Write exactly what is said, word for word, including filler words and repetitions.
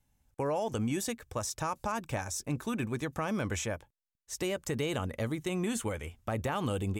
For all the music plus top podcasts included with your Prime membership. Stay up to date on everything newsworthy by downloading the